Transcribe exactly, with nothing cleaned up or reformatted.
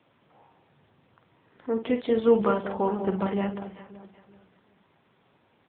У тети зубы от холода болят.